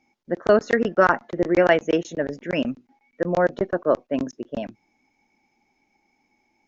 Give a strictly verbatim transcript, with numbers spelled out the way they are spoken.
The closer he got to the realization of his dream, the more difficult things became.